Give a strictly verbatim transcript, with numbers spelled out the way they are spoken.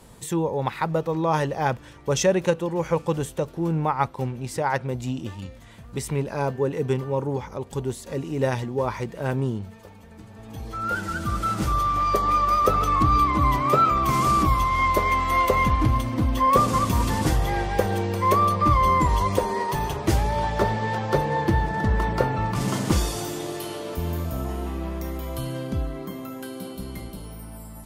يسوع ومحبة الله الآب وشركة الروح القدس تكون معكم لساعة مجيئه. باسم الآب والابن والروح القدس الإله الواحد، آمين.